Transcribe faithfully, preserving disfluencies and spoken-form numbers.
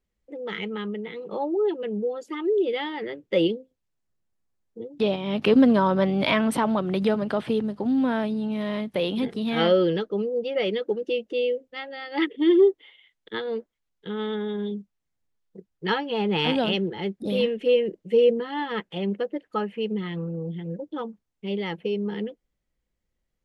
thương mại mà mình ăn uống, mình mua sắm gì đó nó tiện. Dạ, kiểu mình ngồi mình ăn xong rồi mình đi vô mình coi phim mình cũng ờ, như- tiện hết chị ha. Ừ, nó cũng với lại nó cũng chiêu chiêu đó, đó, đó. Ừ. Ờ, nói nghe Đúng nè rồi. em, ờ, Dạ. phim phim phim á, em có thích coi phim Hàn Hàn Quốc không, hay là phim ờ, nước